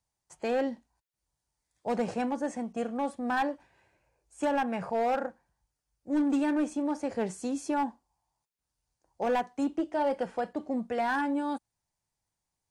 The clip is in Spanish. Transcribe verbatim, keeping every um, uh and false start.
pastel. O dejemos de sentirnos mal si a lo mejor un día no hicimos ejercicio. O la típica de que fue tu cumpleaños